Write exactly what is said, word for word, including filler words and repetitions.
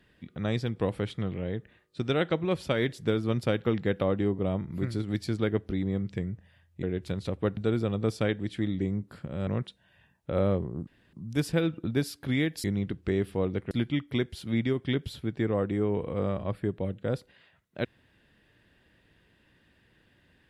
nice and professional, right? So there are a couple of sites. There's one site called Get Audiogram, which hmm. is which is like a premium thing, edits and stuff. But there is another site which we link uh, notes. Uh, this help. This creates. You need to pay for the little clips, video clips with your audio uh, of your podcast.